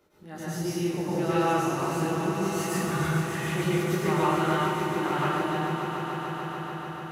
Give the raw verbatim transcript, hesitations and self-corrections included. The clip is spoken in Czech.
Já jsem si pochopila z těch